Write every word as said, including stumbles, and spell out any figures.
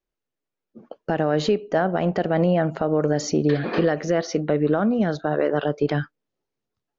Però Egipte va intervenir en favor d'Assíria i l'exèrcit babiloni es va haver de retirar.